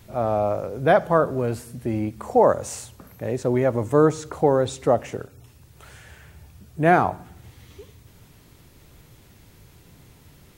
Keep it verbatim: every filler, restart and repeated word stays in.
uh, that part was the chorus. Okay, so we have a verse-chorus structure. Now,